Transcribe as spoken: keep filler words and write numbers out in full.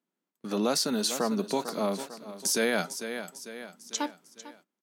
The lesson is from the book of Isaiah,